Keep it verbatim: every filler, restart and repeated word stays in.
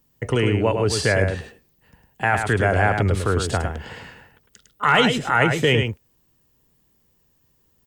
exactly what was said after that happened the first time. I I think